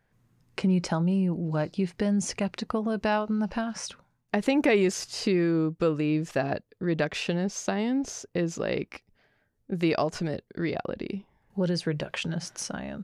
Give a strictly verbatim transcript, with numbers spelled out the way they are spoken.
Can you tell me what you've been skeptical about in the past? I think I used to believe that reductionist science is like the ultimate reality. What is reductionist science?